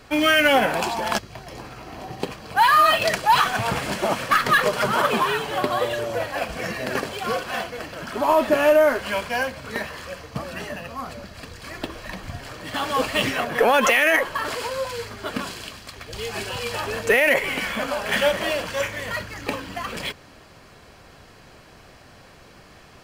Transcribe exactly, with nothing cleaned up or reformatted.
Winner! Come on, Tanner! You okay? Yeah. I'm okay. Come on, Tanner! Tanner! Jump in, jump in.